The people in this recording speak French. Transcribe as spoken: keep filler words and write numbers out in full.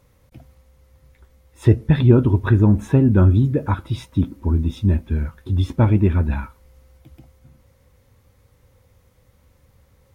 Cette période représente celle d'un vide artistique pour le dessinateur, qui disparaît des radars.